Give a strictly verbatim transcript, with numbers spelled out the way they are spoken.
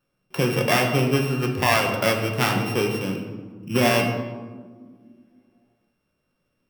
because I think this is a part of the conversation that